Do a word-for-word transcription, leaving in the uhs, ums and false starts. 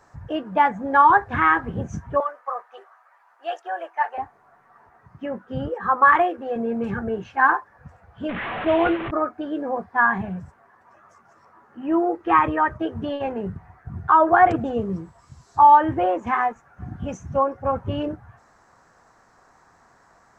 It does not have histone protein. ये क्यों लिखा गया? क्योंकि हमारे डीएनए में हमेशा हिस्टोन प्रोटीन होता है। Eukaryotic DNA, our DNA always has histone protein